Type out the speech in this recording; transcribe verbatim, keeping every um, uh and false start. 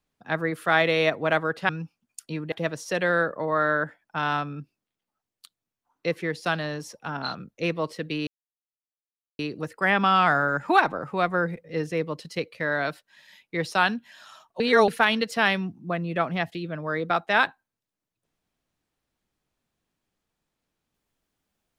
every Friday at whatever time. You would have to have a sitter, or um, if your son is um, able to be with grandma or whoever, whoever is able to take care of your son. You'll find a time when you don't have to even worry about that.